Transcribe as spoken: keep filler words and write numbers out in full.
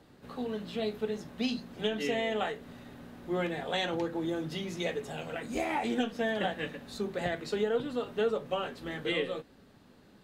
Cool and Dre for this beat. You know what I'm yeah. saying? Like, we were in Atlanta working with Young Jeezy at the time. We're like, yeah, you know what I'm saying? Like, super happy. So yeah, there was just a, there's a bunch, man. But yeah. those are,